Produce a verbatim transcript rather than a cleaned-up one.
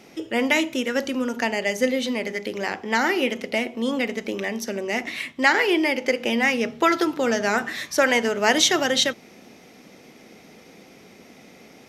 ரெண்டாயிரத்தி இருபத்தி மூணுக்கான ரெசல்யூஷன் எடுத்துட்டிங்களா? நான் எடுத்துட்டேன், நீங்கள் எடுத்துட்டிங்களான்னு சொல்லுங்கள். நான் என்ன எடுத்திருக்கேன்னா எப்பொழுதும் போல தான் சொன்னேன். இது ஒரு வருஷம் வருஷம்